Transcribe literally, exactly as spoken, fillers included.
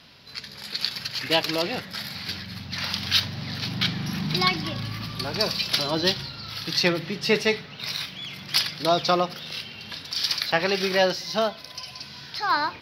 bag लग्यो लाग्यो लाग्यो अझै पछि पछि चेक ल चलो साइकल बिग्रिया जस्तो छ छ